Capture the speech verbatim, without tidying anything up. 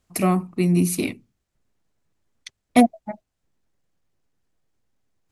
quindi sì. Eh,